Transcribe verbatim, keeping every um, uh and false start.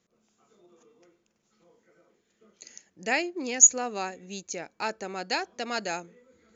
дай мне слова витя а тамада тамада